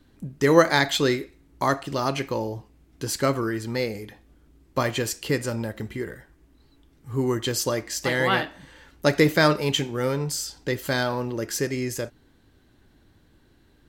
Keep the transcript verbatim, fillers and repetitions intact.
there were actually archaeological discoveries made by just kids on their computer who were just like staring like at, like they found ancient ruins. They found like cities that